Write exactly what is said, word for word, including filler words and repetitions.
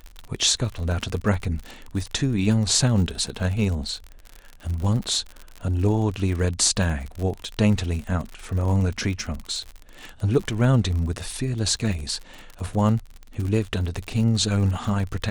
which scuttled out of the bracken with two young sounders at her heels, and once a lordly red stag walked daintily out from among the tree trunks, and looked around him with the fearless gaze of one who lived under the king's own high protection.